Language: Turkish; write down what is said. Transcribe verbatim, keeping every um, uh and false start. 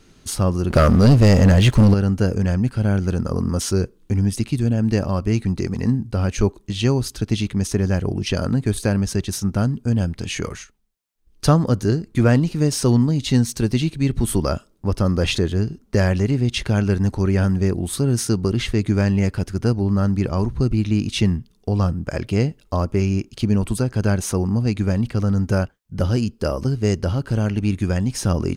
Saldırganlığı ve enerji konularında önemli kararların alınması, önümüzdeki dönemde A B gündeminin daha çok jeostratejik meseleler olacağını göstermesi açısından önem taşıyor. Tam adı, güvenlik ve savunma için stratejik bir pusula, vatandaşları, değerleri ve çıkarlarını koruyan ve uluslararası barış ve güvenliğe katkıda bulunan bir Avrupa Birliği için olan belge, A B'yi iki bin otuza kadar savunma ve güvenlik alanında daha iddialı ve daha kararlı bir güvenlik sağlayıcı